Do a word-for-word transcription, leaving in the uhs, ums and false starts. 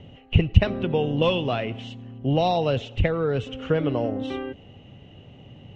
contemptible lowlifes, lawless terrorist criminals.